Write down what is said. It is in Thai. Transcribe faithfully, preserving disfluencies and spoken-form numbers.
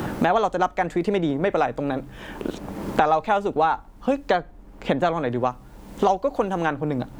แม้ว่าเราจะรับการทวีตที่ไม่ดีไม่เป็นไรตรงนั้นแต่เราแค่รู้สึกว่าเฮ้ยแกเห็นใจเราหน่อยดีวะเราก็คนทำงานคนหนึ่งอะ